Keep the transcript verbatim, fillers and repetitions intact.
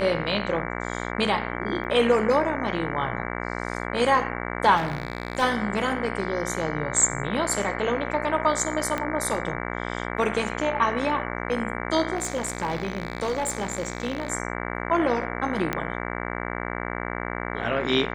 de metro. Mira, el olor a marihuana era tan, tan grande que yo decía, Dios mío, ¿será que la única que no consume somos nosotros? Porque es que había en todas las calles, en todas las esquinas, olor a marihuana. Claro, y